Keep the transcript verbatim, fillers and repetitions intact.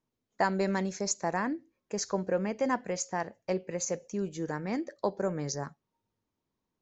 També manifestaran que es comprometen a prestar el preceptiu jurament o promesa.